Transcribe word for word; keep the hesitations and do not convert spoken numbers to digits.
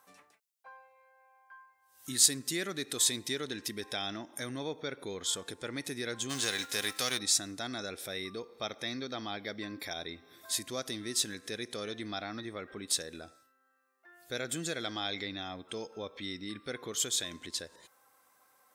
Il sentiero detto Sentiero del Tibetano è un nuovo percorso che permette di raggiungere il territorio di Sant'Anna d'Alfaedo partendo da Malga Biancari, situata invece nel territorio di Marano di Valpolicella. Per raggiungere la Malga in auto o a piedi il percorso è semplice.